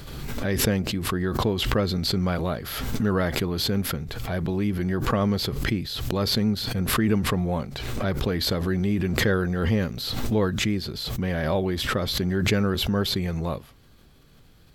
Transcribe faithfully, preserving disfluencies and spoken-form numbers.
I thank you for your close presence in my life. Miraculous infant, I believe in your promise of peace, blessings, and freedom from want. I place every need and care in your hands. Lord Jesus, may I always trust in your generous mercy and love.